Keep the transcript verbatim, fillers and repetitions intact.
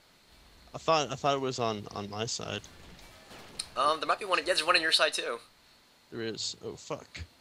I thought I thought it was on on my side. Um, there might be one. Yeah, there's one on your side too. There is. Oh fuck.